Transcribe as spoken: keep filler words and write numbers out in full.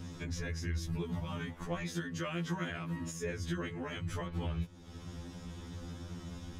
The Texas Blue Line Chrysler Dodge Ram says during Ram Truck Month,